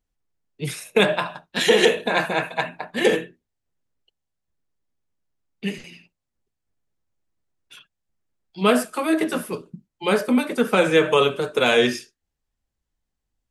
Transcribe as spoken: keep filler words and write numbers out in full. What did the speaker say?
Mas como é que tu, fa- mas como é que tu fazia a bola pra trás?